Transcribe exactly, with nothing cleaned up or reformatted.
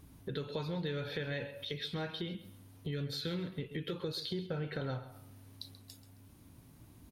est au croisement des voies ferrées Pieksämäki-Joensuu et Äänekoski-Parikkala.